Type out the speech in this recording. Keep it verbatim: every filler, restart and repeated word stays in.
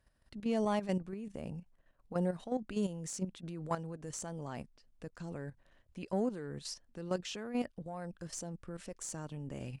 to be alive and breathing, when her whole being seemed to be one with the sunlight, the color, the odors, the luxuriant warmth of some perfect Saturn day.